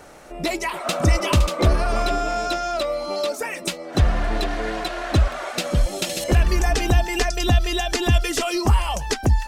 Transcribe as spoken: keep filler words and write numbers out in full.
Danger, danger. Oh, say it. Let me, let me, let me, let me, let me, let me, let me show you how.